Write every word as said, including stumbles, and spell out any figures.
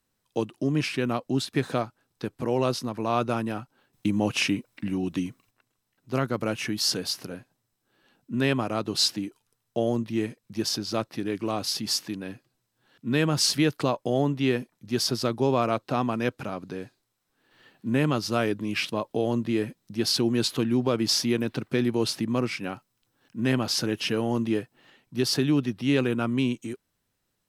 od umišljena uspjeha te prolazna vladanja i moći ljudi. Draga braćo i sestre, nema radosti ondje gdje se zatire glas istine. Nema svjetla ondje gdje se zagovara tama nepravde. Nema zajedništva ondje gdje se umjesto ljubavi sije netrpeljivost i mržnja. Nema sreće ondje gdje se ljudi dijele na mi i